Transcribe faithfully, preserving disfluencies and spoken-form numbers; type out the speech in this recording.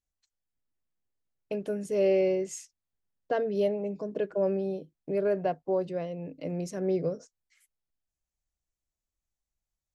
Entonces, también encontré como mi, mi red de apoyo en, en mis amigos.